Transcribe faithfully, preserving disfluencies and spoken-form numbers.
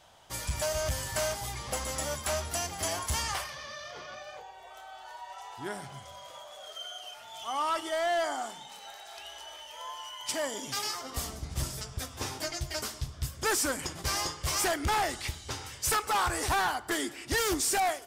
Yeah. Oh yeah. Okay. Listen. Say make somebody happy. You say.